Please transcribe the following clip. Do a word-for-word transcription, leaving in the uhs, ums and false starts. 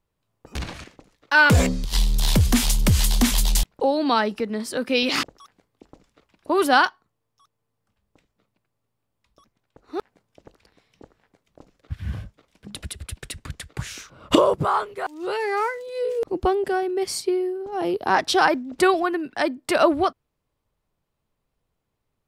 Ah. Oh my goodness. Okay. What was that? Huh? Obanga, where are you? Obanga, I miss you. I actually, I don't want to. I do, uh, what?